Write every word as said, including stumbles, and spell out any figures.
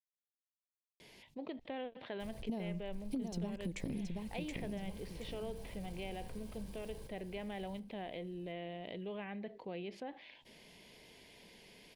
ممكن تعرض خدمات كتابة، ممكن تعرض أي خدمات، استشارات في مجالك، ممكن تعرض ترجمة لو أنت اللغة عندك كويسة.